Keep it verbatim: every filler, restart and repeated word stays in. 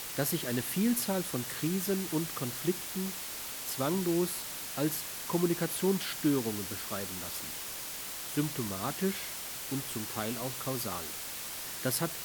dass sich eine Vielzahl von Krisen und Konflikten zwanglos als Kommunikationsstörungen beschreiben lassen, symptomatisch und zum Teil auch kausal. Das hat